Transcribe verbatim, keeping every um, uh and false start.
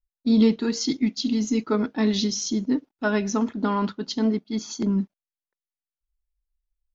Il est aussi utilisé comme algicide, par exemple dans l'entretien des piscines.